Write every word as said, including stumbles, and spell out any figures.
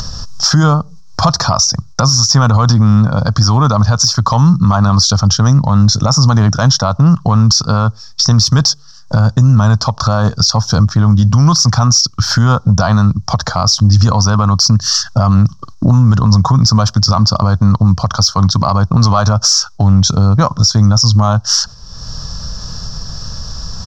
für Podcasting. Das ist das Thema der heutigen äh, Episode. Damit herzlich willkommen. Mein Name ist Stefan Schimming und lass uns mal direkt reinstarten. Und äh, ich nehme dich mit äh, in meine Top drei Softwareempfehlungen, die du nutzen kannst für deinen Podcast und die wir auch selber nutzen, ähm, um mit unseren Kunden zum Beispiel zusammenzuarbeiten, um Podcast-Folgen zu bearbeiten und so weiter. Und äh, ja, deswegen lass uns mal